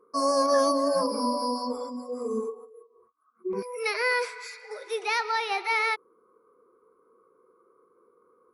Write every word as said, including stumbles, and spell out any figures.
نه بودی دوای درد